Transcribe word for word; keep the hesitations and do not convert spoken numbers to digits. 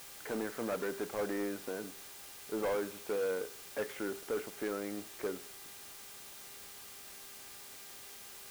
come here for my birthday parties, and it was always just a extra special feeling because